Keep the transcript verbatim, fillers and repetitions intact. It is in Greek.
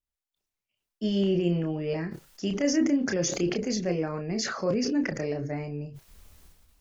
Η Ειρηνούλα κοίταζε την κλωστή και τις βελόνες χωρίς να καταλαβαίνει.